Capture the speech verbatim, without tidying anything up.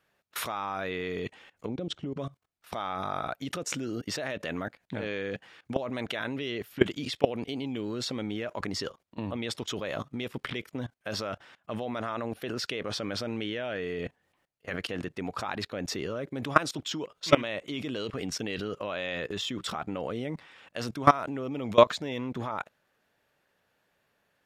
fra øh, ungdomsklubber, fra idrætslivet, især her i Danmark, ja. øh, hvor man gerne vil flytte e-sporten ind i noget, som er mere organiseret mm. og mere struktureret, mere forpligtende, altså, og hvor man har nogle fællesskaber, som er sådan mere, øh, jeg vil kalde det demokratisk orienteret, ikke? Men du har en struktur, som mm. er ikke lavet på internettet og er syv tretten år, ikke? Altså, du har noget med nogle voksne inde, du har